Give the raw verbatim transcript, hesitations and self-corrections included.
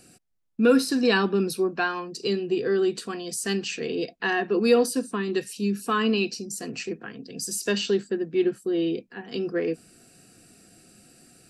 Most of the albums were bound in the early twentieth century, uh, but we also find a few fine eighteenth century bindings, especially for the beautifully uh, engraved